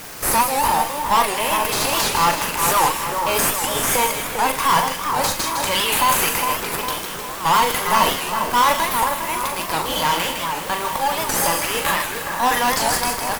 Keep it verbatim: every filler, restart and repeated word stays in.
समूहों और नए विशेष आर्थिक जोन एस ई जेड अर्थात पश्चिम जलीय साहसिक एक्टिविटी, माल ढुलाई, कार्बन फुटप्रिंट में कमी लाने, अनुकूलित संकेतन और लॉजिस्टिक